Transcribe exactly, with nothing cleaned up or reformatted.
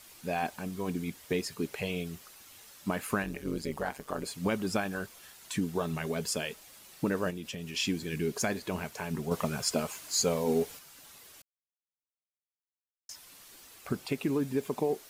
that I'm going to be basically paying my friend, who is a graphic artist and web designer, to run my website. Whenever I need changes, she was going to do it, because I just don't have time to work on that stuff. So, particularly difficult